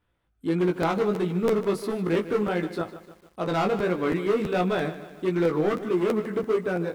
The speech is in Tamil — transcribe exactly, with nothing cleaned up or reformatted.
எங்களுக்காக வந்த இன்னொரு பஸ்ஸும் பிரேக் டவுன் ஆயிடுச்சான். அதனால வேற வழியே இல்லாம எங்களை ரோட்லயே விட்டுட்டு போயிட்டாங்க.